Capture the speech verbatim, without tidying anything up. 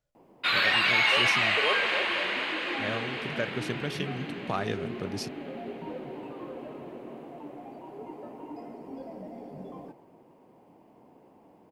É, assim, é um critério que eu sempre achei muito paia, velho, pra decidir.